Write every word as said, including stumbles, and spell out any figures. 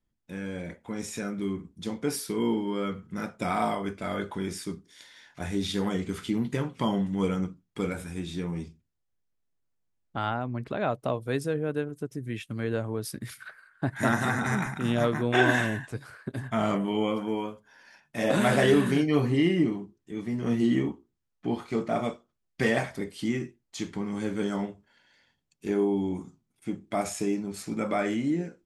é, conhecendo João Pessoa, Natal e tal, e conheço a região aí, que eu fiquei um tempão morando por essa região aí. Ah, muito legal. Talvez eu já deva ter te visto no meio da rua, assim, em algum momento. Ah, boa, boa. É, mas aí eu vim no Rio, eu vim no Rio porque eu tava perto aqui, tipo no Réveillon, eu fui, passei no sul da Bahia,